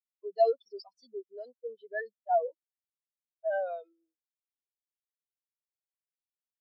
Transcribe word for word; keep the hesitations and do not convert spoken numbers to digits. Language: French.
au DAO qu'ils ont sorti, donc Non-Fungible DAO. Euh,